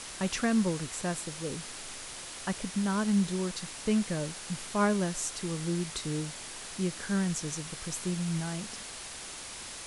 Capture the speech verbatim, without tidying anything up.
I trembled excessively. I could not endure to think of, and far less to allude to, the occurrences of the preceding night.